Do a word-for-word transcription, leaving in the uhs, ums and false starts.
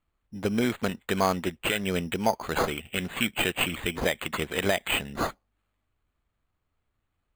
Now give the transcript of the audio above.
The movement demanded genuine democracy in future chief executive elections.